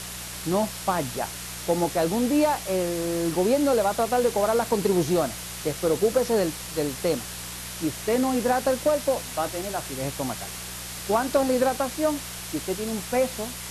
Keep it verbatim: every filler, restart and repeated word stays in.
no falla. Como que algún día el gobierno le va a tratar de cobrar las contribuciones. Despreocúpese del, del tema. Si usted no hidrata el cuerpo, va a tener acidez estomacal. ¿Cuánto es la hidratación? Si usted tiene un peso